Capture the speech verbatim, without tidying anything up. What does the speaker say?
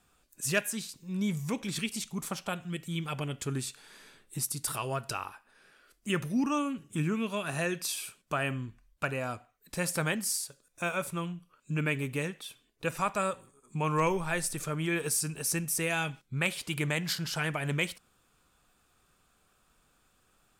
Sie hat sich nie wirklich richtig gut verstanden mit ihm, aber natürlich ist die Trauer da. Ihr Bruder, ihr Jüngerer, erhält beim, bei der Testamentseröffnung eine Menge Geld. Der Vater Monroe heißt die Familie, es sind, es sind sehr mächtige Menschen, scheinbar eine mächtige.